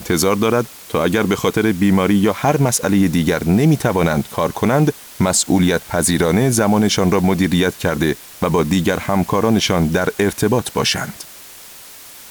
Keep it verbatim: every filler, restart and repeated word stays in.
انتظار دارد تا اگر به خاطر بیماری یا هر مسئله دیگر نمیتوانند کار کنند، مسئولیت پذیرانه زمانشان را مدیریت کرده و با دیگر همکارانشان در ارتباط باشند.